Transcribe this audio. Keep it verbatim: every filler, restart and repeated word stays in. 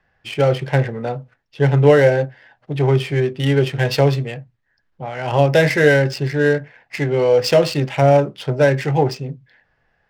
需要去看什么呢？其实很多人就会去第一个去看消息面，啊，然后但是其实这个消息它存在滞后性。